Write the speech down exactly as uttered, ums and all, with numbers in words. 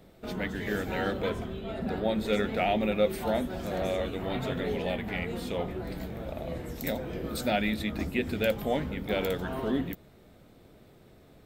Maker here and there, but the ones that are dominant up front uh, are the ones that are going to win a lot of games. So, uh, you know, it's not easy to get to that point. You've got to recruit.